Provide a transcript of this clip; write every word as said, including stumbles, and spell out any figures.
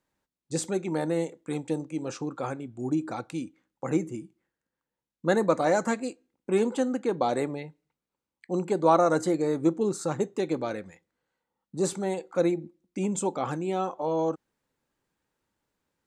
جس میں کہ میں نے پریم چند کی مشہور کہانی بوڑھی کاکی پڑھی تھی، میں نے بتایا تھا کہ پریم چند کے بارے میں، ان کے دوارا رچے گئے وپل ساہتیہ کے بارے میں، جس میں قریب تین سو کہانیاں اور